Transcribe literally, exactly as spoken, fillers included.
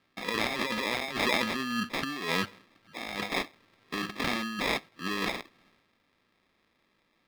It has a, it has every tool, but it comes with